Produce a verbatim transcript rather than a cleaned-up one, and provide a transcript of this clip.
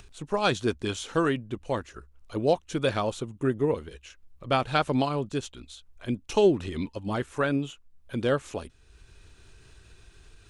Surprised at this hurried departure, I walked to the house of Grigorovitch, about half a mile distant, and told him of my friends and their flight.